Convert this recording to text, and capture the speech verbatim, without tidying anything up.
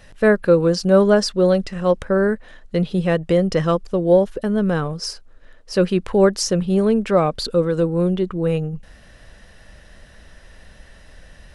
Ferko was no less willing to help her than he had been to help the wolf and the mouse, so he poured some healing drops over the wounded wing.